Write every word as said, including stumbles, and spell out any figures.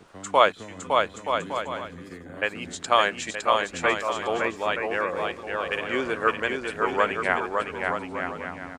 Twice, twice, twice, twice, and each time she time chased the golden light arrow, and knew that her minutes were running out, running out, running out.